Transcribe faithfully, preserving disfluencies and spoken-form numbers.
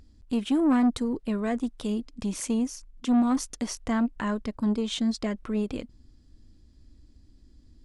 If you want to eradicate disease, you must stamp out the conditions that breed it.